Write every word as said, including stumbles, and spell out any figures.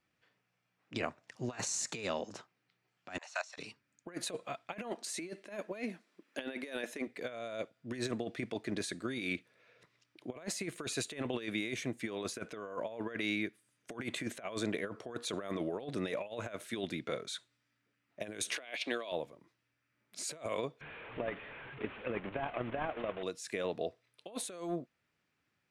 you know, less scaled by necessity. Right. So uh, I don't see it that way. And again, I think uh, reasonable people can disagree. What I see for sustainable aviation fuel is that there are already forty-two thousand airports around the world, and they all have fuel depots. And there's trash near all of them. So, like, it's like that on that level, it's scalable. Also,